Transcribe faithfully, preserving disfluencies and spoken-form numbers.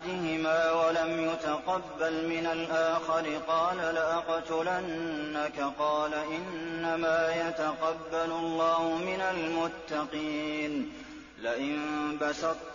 ولم يتقبل من الآخر قال لأقتلنك قال إنما يتقبل الله من المتقين لئن بسطت